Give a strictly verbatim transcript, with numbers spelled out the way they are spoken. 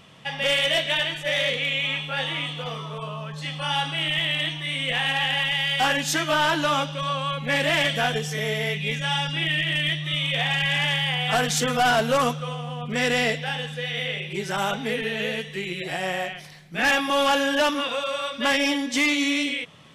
मेरे घर से ही फरीदों को शिफा मिलती है, अर्श वालों को मेरे घर से गिज़ा मिलती है, अर्श वालों को मेरे घर से गिज़ा मिलती है। मैं मुअल्लम मैं इंजील